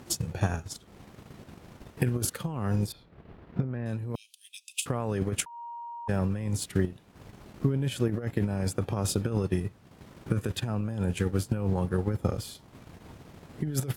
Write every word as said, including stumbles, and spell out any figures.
in the past. It was Carnes, the man who operated the trolley which down Main Street, who initially recognized the possibility that the town manager was no longer with us. He was the